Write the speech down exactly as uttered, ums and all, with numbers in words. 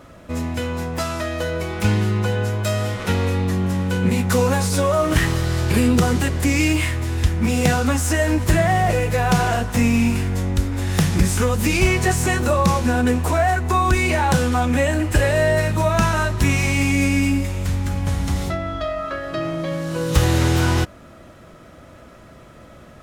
Mi corazón rindo ante ti, mi alma se entrega a ti. Mis rodillas se doblan en cuerpo y alma, me entrego a ti.